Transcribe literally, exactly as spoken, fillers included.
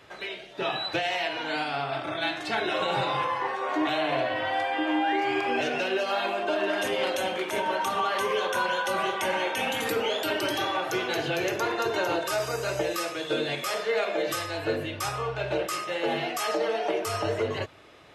Per lanciarlo eh, e dall'anno dall'aria capi che faccio la ira per così te che tu mi hai fatto la fine sono mandato la trappa da te le metto le case a me se ne si fa come per te case